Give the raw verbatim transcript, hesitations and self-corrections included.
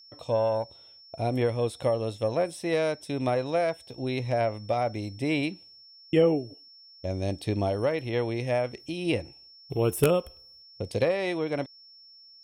Call. I'm your host, Carlos Valencia. To my left, we have Bobby D. Yo. And then to my right here, we have Ian. What's up? So today we're going to